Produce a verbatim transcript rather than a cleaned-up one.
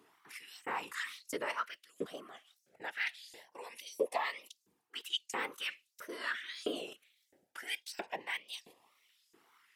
คืออะไรจะได้เอาไปปรุงให้ใหม่นะคะรวมถึงการวิธีการเก็บเพื่อให้พืชพันธุ์นั้นเนี่ย